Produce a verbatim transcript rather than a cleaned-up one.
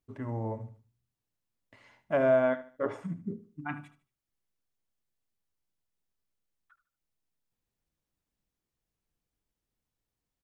più... eh,